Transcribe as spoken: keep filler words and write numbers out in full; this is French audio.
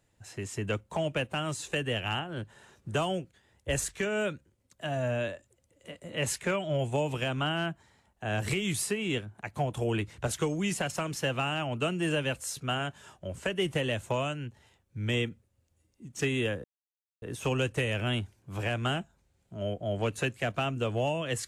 C'est, c'est de compétence fédérale. Donc, est-ce que euh, est-ce qu'on va vraiment euh, réussir à contrôler? Parce que oui, ça semble sévère, on donne des avertissements, on fait des téléphones, mais tu sais, euh, sur le terrain, vraiment, on, on va-tu être capable de voir? Est-ce